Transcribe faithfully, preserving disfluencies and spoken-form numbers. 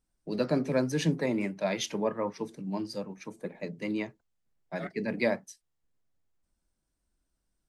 وده كان ترانزيشن تاني، انت عشت بره وشفت المنظر وشفت الح- الدنيا، بعد كده رجعت.